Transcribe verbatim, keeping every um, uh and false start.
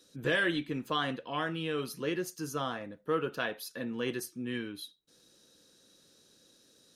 There you can find Aarnio's latest design, prototypes, and latest news.